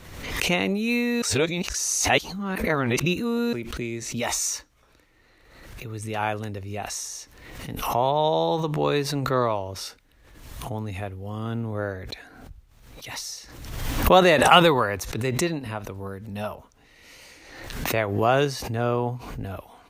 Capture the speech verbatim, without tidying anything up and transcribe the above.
Can you say please? Yes. It was the island of yes. And all the boys and girls only had one word. Yes. Well, they had other words, but they didn't have the word no. There was no no.